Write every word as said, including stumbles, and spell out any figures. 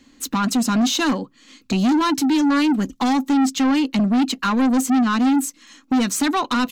Sponsors on the show. Do you want to be aligned with all things joy and reach our listening audience? We have several options